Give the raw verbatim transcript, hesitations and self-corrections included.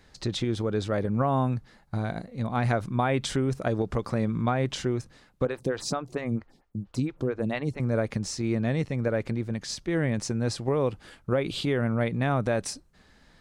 to choose what is right and wrong. Uh, you know, I have my truth. I will proclaim my truth. But if there's something deeper than anything that I can see and anything that I can even experience in this world right here and right now, that's